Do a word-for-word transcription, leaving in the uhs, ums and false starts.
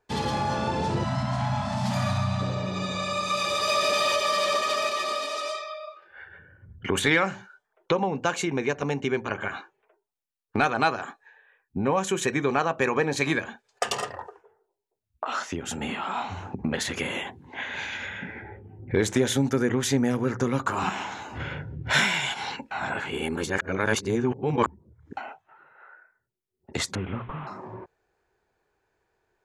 Lucía, toma un taxi inmediatamente y ven para acá. Nada, nada. No ha sucedido nada, pero ven enseguida. Oh, Dios mío, me segué. Este asunto de Lucy me ha vuelto loco. ¿Estoy loco?